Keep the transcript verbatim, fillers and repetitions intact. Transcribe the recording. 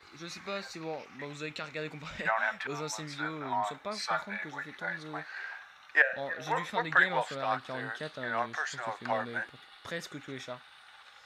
je sais pas si bon, bah, vous avez qu'à regarder comparé aux anciennes vidéos. Il me semble pas par contre que j'ai fait tant de... Bon, j'ai dû faire des games hein, sur la quarante-quatre, hein, je trouve que ça fait même pour presque tous les chars.